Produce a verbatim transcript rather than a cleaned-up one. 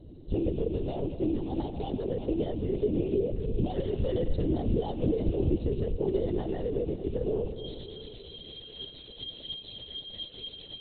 ವಿಶೇಷ ಪೂಜೆಯನ್ನು ನೆರವೇರಿಸಿದರು.